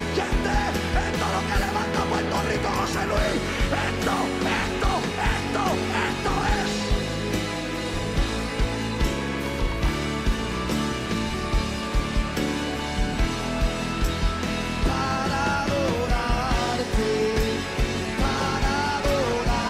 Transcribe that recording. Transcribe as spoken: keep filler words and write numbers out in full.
Gente, esto es lo que levanta Puerto Rico, José Luis. Esto, esto, esto, esto es. Para adorarte, para adorar.